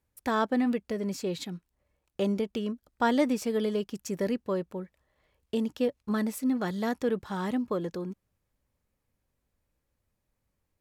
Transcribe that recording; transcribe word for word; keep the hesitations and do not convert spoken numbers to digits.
സ്ഥാപനം വിട്ടതിന് ശേഷം എൻറെ ടീം പല ദിശകളിലേക്ക് ചിതറിപ്പോയപ്പോൾ എനിക്ക് മനസ്സിന് വല്ലാത്തൊരു ഭാരം പോലെ തോന്നി.